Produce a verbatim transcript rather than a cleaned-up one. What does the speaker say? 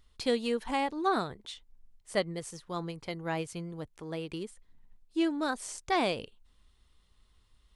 till you've had lunch," said Missus Wilmington, rising with the ladies. "You must stay."